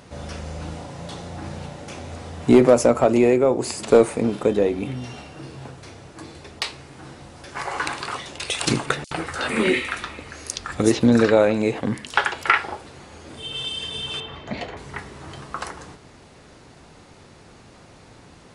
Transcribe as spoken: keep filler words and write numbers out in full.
ये पासा खाली रहेगा, उस तरफ इनका जाएगी। ठीक, अब इसमें लगाएंगे हम